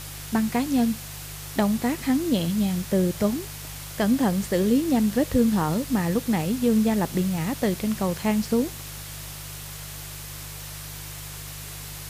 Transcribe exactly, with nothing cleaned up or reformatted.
băng cá nhân. Động tác hắn nhẹ nhàng từ tốn, cẩn thận xử lý nhanh vết thương hở mà lúc nãy Dương Gia Lập bị ngã từ trên cầu thang xuống.